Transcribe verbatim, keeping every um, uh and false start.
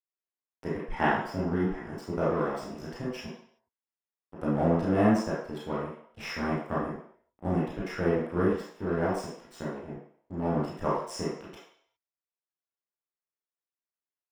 They pant and repant without arousing his attention. But the moment a man stepped his way, he shrank from him, only to betray a great curiosity concerning him the moment he felt it safe to